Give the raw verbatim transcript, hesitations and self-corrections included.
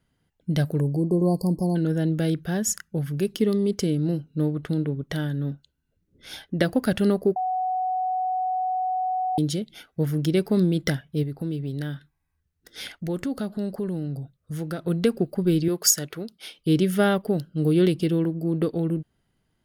Dda ku luguudo lwa Kampala Northern Bypass ovuge kilomita emu n'obutundu butaano. Ddako katono ku nje ovugireko mita ebikumi bina. Bw'otuuka ku nkulungo vuga odde ku kkubo eryokusatu erivaako ng'oyolekera oluguudo olu